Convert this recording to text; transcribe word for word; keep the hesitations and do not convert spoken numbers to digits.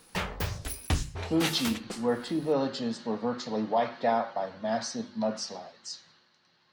Fuji, where two villages were virtually wiped out by massive mudslides.